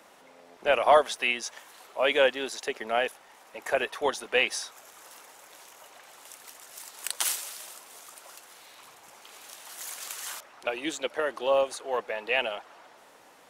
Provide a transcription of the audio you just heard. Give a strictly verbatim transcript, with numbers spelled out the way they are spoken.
Now to harvest these, all you got to do is just take your knife and cut it towards the base. Now using a pair of gloves or a bandana,